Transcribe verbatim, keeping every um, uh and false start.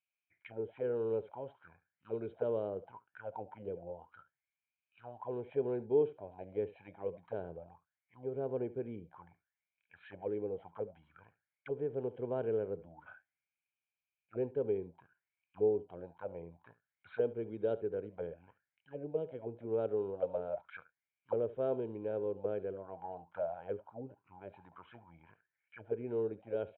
che si erano nascosti dove stava la conchiglia vuota. Non conoscevano il bosco né gli esseri che lo abitavano, ignoravano i pericoli e se volevano sopravvivere dovevano trovare la radura. Lentamente, molto lentamente, sempre guidate da ribelli, le lumache continuarono la marcia, ma la fame minava ormai la loro volontà e alcune, invece di proseguire, preferirono ritirarsi